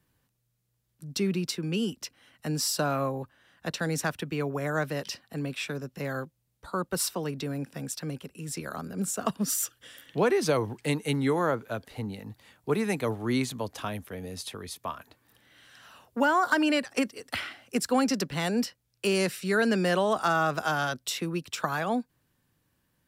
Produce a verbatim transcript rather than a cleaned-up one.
duty to meet. And so attorneys have to be aware of it and make sure that they are purposefully doing things to make it easier on themselves. What is a, in, in your opinion, what do you think a reasonable time frame is to respond? Well, I mean, it, it, it it's going to depend. If you're in the middle of a two-week trial,